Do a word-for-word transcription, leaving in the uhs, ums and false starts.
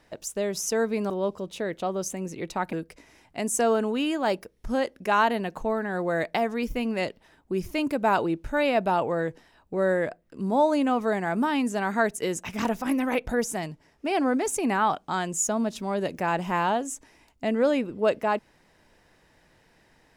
They're serving the local church, all those things that you're talking about. And so when we like put God in a corner where everything that we think about, we pray about, we're, we're mulling over in our minds and our hearts is, I got to find the right person. Man, we're missing out on so much more that God has. And really what God